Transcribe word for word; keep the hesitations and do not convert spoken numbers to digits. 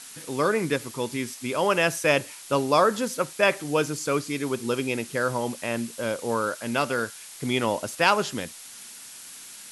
learning difficulties. The O N S said the largest effect was associated with living in a care home and uh, or another communal establishment.